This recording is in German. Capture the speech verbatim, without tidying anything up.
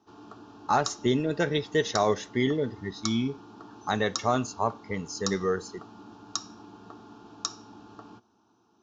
Astin unterrichtet Schauspiel und Regie an der Johns Hopkins University.